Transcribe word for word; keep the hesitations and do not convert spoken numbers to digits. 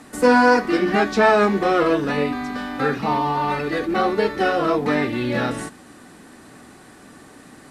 Sat in her chamber late, her heart it melted away as